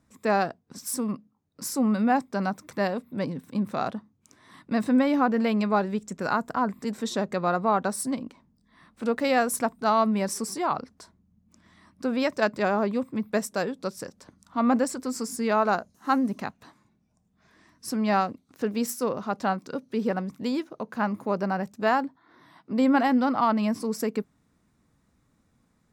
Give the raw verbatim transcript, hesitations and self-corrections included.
Zoom-möten att klä upp mig inför. Men för mig har det länge varit viktigt att alltid försöka vara vardagssnygg. För då kan jag slappna av mer socialt. Då vet jag att jag har gjort mitt bästa utåt sett. Har man dessutom sociala handikapp som jag förvisso har tränat upp i hela mitt liv och kan koderna rätt väl, blir man ändå en aningens osäker